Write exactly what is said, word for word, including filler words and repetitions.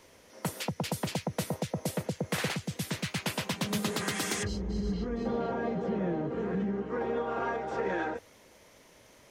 You bring light in, you bring light in.